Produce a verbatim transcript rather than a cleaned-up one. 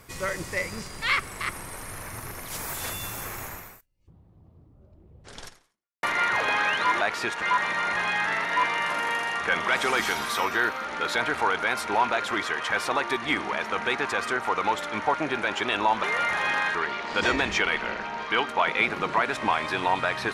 certain things. Back system. Congratulations, soldier. The Center for Advanced Lombax Research has selected you as the beta tester for the most important invention in Lombax history, the Dimensionator, built by eight of the brightest minds in Lombax history.